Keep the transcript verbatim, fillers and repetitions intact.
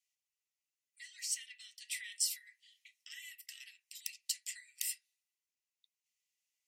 Miller said about the transfer, "I have got a point to prove."